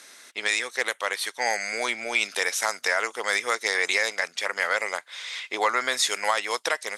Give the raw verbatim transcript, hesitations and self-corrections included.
y me dijo que le pareció como muy, muy interesante. Algo que me dijo de que debería de engancharme a verla. Igual me mencionó, hay otra que no